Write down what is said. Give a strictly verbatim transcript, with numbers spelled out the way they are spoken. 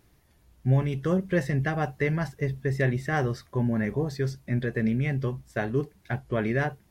Monitor presentaba temas especializados como negocios, entretenimiento, salud, actualidad.